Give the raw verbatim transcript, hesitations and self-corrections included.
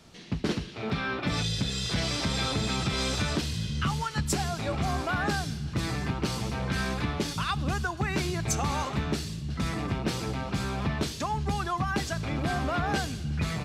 I wanna tell you, woman, I've heard the way you talk. Don't roll your eyes at me, woman.